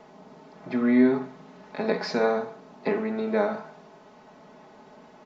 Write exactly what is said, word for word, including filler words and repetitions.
Uriel Alexa and Renada